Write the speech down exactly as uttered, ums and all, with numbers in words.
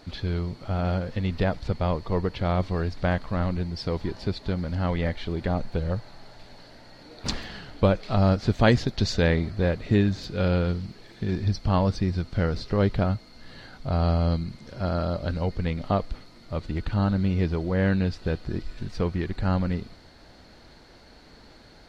to uh, any depth about Gorbachev or his background in the Soviet system and how he actually got there. But uh, suffice it to say that his uh, his policies of perestroika, um, uh, an opening up of the economy, his awareness that the, the Soviet economy